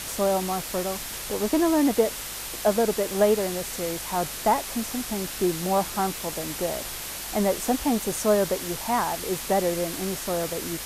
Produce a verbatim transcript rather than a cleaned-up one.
soil more fertile. But we're going to learn a bit, a little bit later in this series how that can sometimes be more harmful than good. And that sometimes the soil that you have is better than any soil that you